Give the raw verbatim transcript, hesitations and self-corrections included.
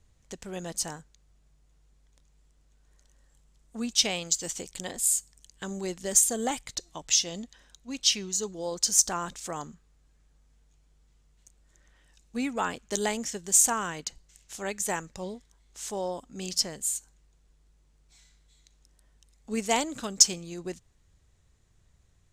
the perimeter. We change the thickness, and with the Select option we choose a wall to start from. We write the length of the side, for example four meters. We then continue with